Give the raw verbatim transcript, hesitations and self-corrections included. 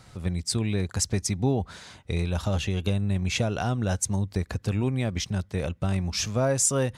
וניצול כספי ציבור, לאחר שארגן משאל עם לעצמאות קטלוניה בשנת אלפיים שבע עשרה.